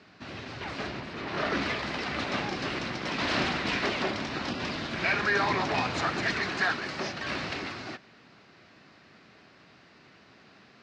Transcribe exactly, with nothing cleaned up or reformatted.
Enemy Autobots are taking damage.